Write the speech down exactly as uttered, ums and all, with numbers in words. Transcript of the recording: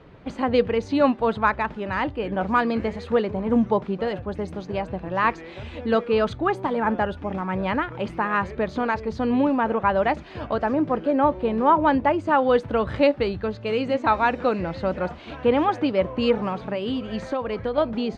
esa depresión postvacacional que normalmente se suele tener un poquito después de estos días de relax, lo que os cuesta levantaros por la mañana, estas personas que son muy madrugadoras, o también, ¿por qué no?, que no aguantáis a vuestro jefe y que os queréis desahogar con nosotros. Queremos divertirnos, reír y sobre todo disfrutar